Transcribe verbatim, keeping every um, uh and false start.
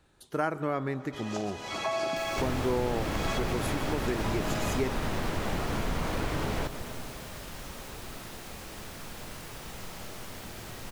Mostrar nuevamente como cuando pues, los sismos del diecisiete.